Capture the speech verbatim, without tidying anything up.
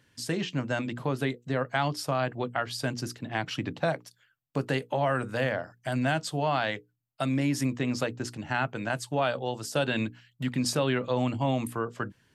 sensation of them because they, they're outside what our senses can actually detect, but they are there. And that's why amazing things like this can happen. That's why all of a sudden you can sell your own home for, for